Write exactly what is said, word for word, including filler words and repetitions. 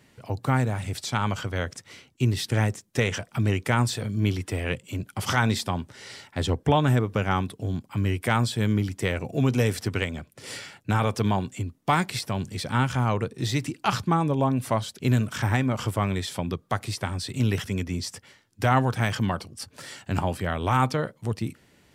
Al-Qaeda heeft samengewerkt in de strijd tegen Amerikaanse militairen in Afghanistan. Hij zou plannen hebben beraamd om Amerikaanse militairen om het leven te brengen. Nadat de man in Pakistan is aangehouden, zit hij acht maanden lang vast in een geheime gevangenis van de Pakistanse inlichtingendienst. Daar wordt hij gemarteld. Een half jaar later wordt hij